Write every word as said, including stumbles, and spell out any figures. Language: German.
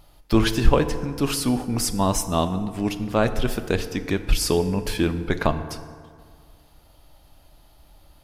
Durch die heutigen Durchsuchungsmaßnahmen wurden weitere verdächtige Personen und Firmen bekannt.